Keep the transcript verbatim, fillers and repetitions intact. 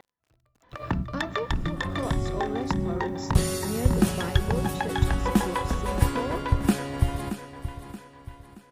Are there food courts or restaurants near the Bible Church Singapore?